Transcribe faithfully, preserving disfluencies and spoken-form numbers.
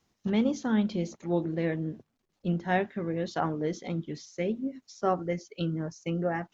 Many scientists work their entire careers on this, and you say you have solved this in a single application.